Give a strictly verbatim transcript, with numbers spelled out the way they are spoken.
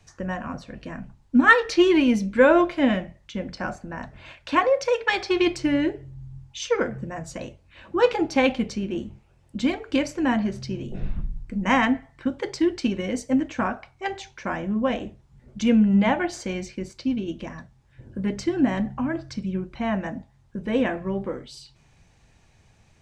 The man answered again. My T V is broken, Jim tells the man. Can you take my T V too? Sure, the man says. We can take your T V. Jim gives the man his T V. The man put the two T Vs in the truck and drive away. Jim never sees his T V again. The two men aren't T V repairmen. They are robbers.